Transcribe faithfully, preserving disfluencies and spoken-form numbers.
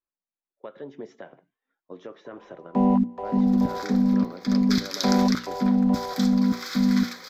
Quatre anys més tard, als Jocs d'Amsterdam, va disputar dues proves del programa de natació.